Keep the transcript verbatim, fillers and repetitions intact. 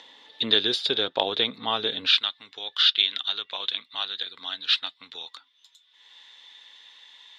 In der Liste der Baudenkmale in Schnackenburg stehen alle Baudenkmale der Gemeinde Schnackenburg.